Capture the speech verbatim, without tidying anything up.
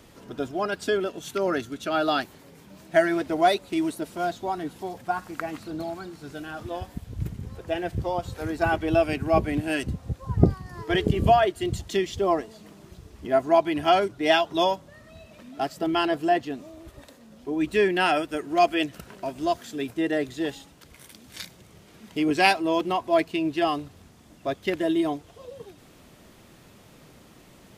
But there's one or two little stories which I like. Hereward the Wake, he was the first one who fought back against the Normans as an outlaw. But then of course there is our beloved Robin Hood. But it divides into two stories. You have Robin Hood, the outlaw, that's the man of legend. But we do know that Robin of Locksley did exist. He was outlawed not by King John, but Coeur de Lion.